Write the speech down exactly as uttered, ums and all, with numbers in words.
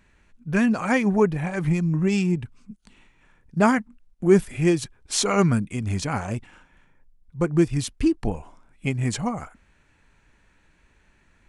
then I would have him read, not with his sermon in his eye, but with his people in his heart.